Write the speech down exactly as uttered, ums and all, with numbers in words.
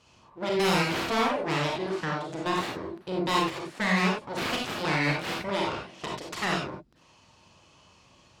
When men stowed away in the hold of the vessel in beds of five or six yards square at a time.